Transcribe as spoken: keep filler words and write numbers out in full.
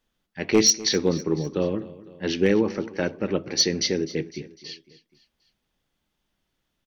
Aquest segon promotor es veu afectat per la presència de pèptids.